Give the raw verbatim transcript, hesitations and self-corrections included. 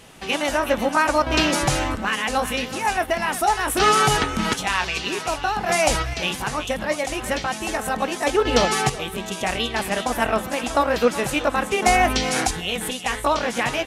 Que me dan de fumar botín para los infieles de la zona sur. Chabelito Torres. Esta noche trae el mix el Patilla Saborita Junior. Es de Chicharrinas, Hermosa Rosemary Torres, Dulcecito Martínez, Jessica Torres, Janet